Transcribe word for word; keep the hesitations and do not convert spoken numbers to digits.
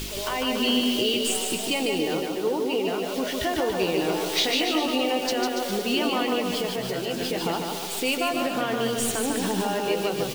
I V AIDS ಇತ್ಯनेन रोगेण कुष्ठरोगेण क्षयरोगेण च म्रियमाणेभ्यः जनेभ्यः सेवागृहाणि सङ्घः निर्वहति।